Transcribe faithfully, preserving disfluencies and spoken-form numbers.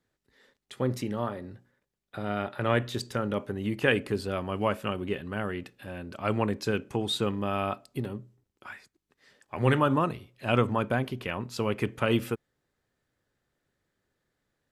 twenty-nine. Uh, and I just turned up in the U K because uh, my wife and I were getting married, and I wanted to pull some, uh, you know, I, I wanted my money out of my bank account so I could pay for